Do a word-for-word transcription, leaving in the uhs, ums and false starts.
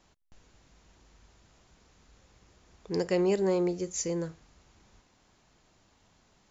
многомерная медицина